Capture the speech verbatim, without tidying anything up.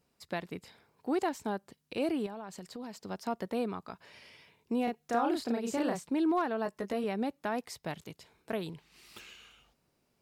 eksperdid, kuidas nad erialaselt suhestuvad saate teemaga. Nii et alustamegi sellest, mil moel olete teie metaeksperdid, Rein?